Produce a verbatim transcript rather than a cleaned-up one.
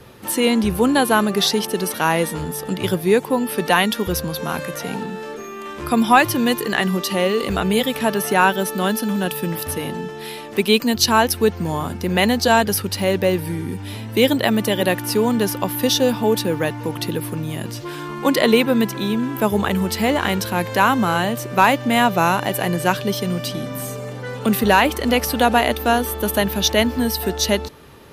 erzählen die wundersame Geschichte des Reisens und ihre Wirkung für dein Tourismusmarketing. Komm heute mit in ein Hotel im Amerika des Jahres neunzehnhundertfünfzehn. Begegne Charles Whitmore, dem Manager des Hotel Bellevue, während er mit der Redaktion des Official Hotel Red Book telefoniert, und erlebe mit ihm, warum ein Hoteleintrag damals weit mehr war als eine sachliche Notiz. Und vielleicht entdeckst du dabei etwas, das dein Verständnis für Chat